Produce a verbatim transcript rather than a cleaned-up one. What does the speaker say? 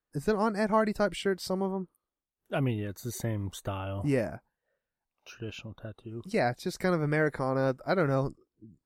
Is it on Ed Hardy type shirts, some of them? I mean, yeah, it's the same style. Yeah. Traditional tattoo. Yeah, it's just kind of Americana. I don't know.